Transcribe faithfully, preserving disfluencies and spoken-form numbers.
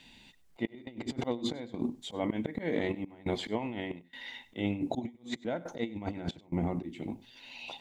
¿Qué, ¿En qué se traduce eso? Solamente que en imaginación, en, en curiosidad e imaginación, mejor dicho, ¿no?